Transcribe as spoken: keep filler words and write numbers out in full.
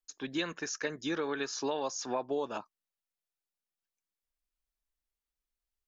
Студенты скандировали слово «свобода».